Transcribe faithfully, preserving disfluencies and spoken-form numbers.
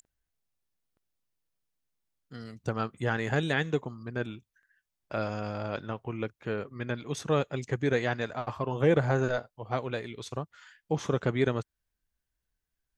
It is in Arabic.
مم، تمام. يعني هل عندكم من ال آه نقول لك آه، من الأسرة الكبيرة، يعني الآخرون غير هذا وهؤلاء الأسرة، أسرة كبيرة